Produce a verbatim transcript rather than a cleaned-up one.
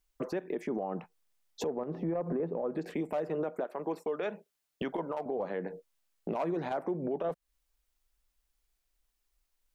zip if you want. So once you have placed all these three files in the platform tools folder, you could now go ahead. Now you will have to boot up